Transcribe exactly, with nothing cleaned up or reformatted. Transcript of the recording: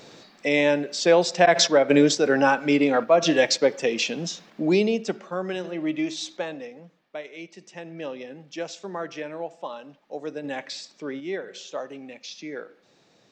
and sales tax revenues that are not meeting our budget expectations, we need to permanently reduce spending by eight to ten million just from our general fund over the next three years, starting next year.